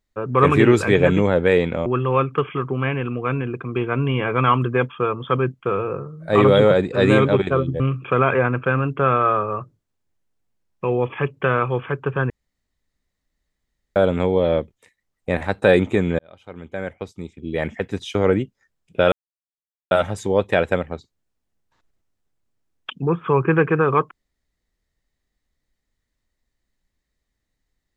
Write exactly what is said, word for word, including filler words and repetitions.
كان برامج في روس الاجنبي. بيغنوها باين، اه. واللي هو الطفل الروماني المغني اللي كان بيغني اغاني عمرو دياب في مسابقه آه، ايوه عرب ايوه، قديم اللي هي قديم قوي. الجوت تالنت. مم، فلا يعني فاهم انت. هو في حته هو في حته ثانيه. فعلا هو، يعني حتى يمكن اشهر من تامر حسني في ال- يعني في حته الشهره دي. لا لا، انا حاسه بغطي على تامر حسني. بص هو كده كده غطى